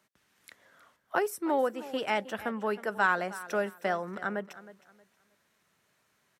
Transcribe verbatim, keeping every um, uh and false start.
Oes modd i chi edrych yn fwy gofalus drwy'r ffilm am y